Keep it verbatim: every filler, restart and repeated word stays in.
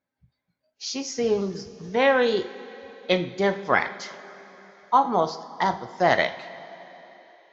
She seems very indifferent, almost apathetic.